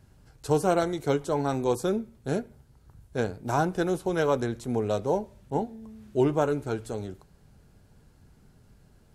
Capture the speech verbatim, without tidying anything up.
저 사람이 결정한 것은 예? 예, 나한테는 손해가 될지 몰라도 어? 음. 올바른 결정일 거.